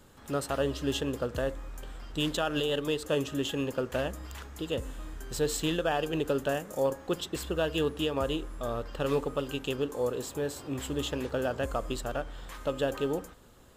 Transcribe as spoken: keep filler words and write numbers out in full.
इतना सारा इंसुलेशन निकलता है, तीन चार लेयर में इसका इंसुलेशन निकलता है, ठीक है। इसमें सील्ड वायर भी निकलता है और कुछ इस प्रकार की होती है हमारी थर्मोकपल की केबल, और इसमें इंसुलेशन निकल जाता है काफ़ी सारा, तब जाके वो